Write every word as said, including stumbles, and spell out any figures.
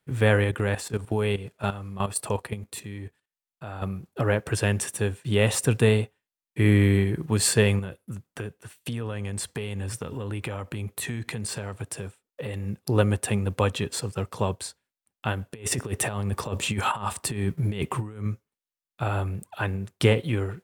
very aggressive way. Um, I was talking to um, a representative yesterday who was saying that th- the, the feeling in Spain is that La Liga are being too conservative in limiting the budgets of their clubs and basically telling the clubs you have to make room um, and get your